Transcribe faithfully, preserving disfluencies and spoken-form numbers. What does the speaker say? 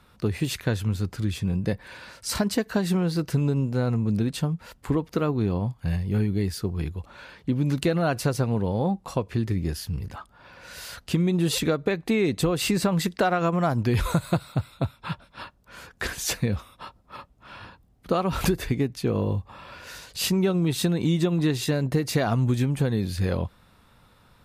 또 휴식하시면서 들으시는데 산책하시면서 듣는다는 분들이 참 부럽더라고요. 네, 여유가 있어 보이고. 이분들께는 아차상으로 커피를 드리겠습니다. 김민주 씨가 백디 저 시상식 따라가면 안 돼요. 글쎄요. 따라와도 되겠죠. 신경미 씨는 이정재 씨한테 제 안부 좀 전해주세요.